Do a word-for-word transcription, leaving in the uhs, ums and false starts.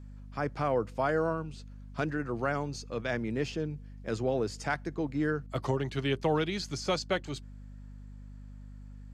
high-powered firearms, hundreds of rounds of ammunition, as well as tactical gear. According to the authorities, the suspect was